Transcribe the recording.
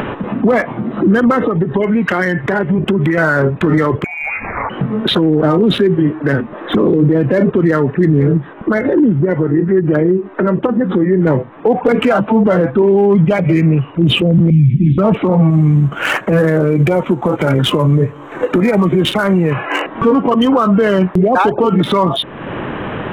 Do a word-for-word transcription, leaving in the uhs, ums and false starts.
Well, members of the public are entitled to their to their opinion. So I will say that. So they are entitled to their opinions. My name is Diabo Jai, and I'm talking to you now. Okweki Akuba to Jadeni is from me. It's not from uh, Darfur Kota, it's from me. Today I must say, Sanye. So look for me one day, you have to call the source.